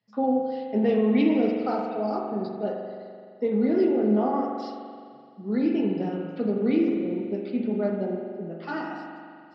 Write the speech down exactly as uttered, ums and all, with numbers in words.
School, and they were reading those classical authors, but they really were not reading them for the reasons that people read them in the past.